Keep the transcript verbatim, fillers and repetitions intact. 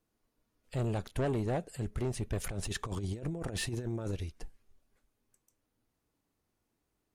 En la actualidad el príncipe Francisco Guillermo reside en Madrid.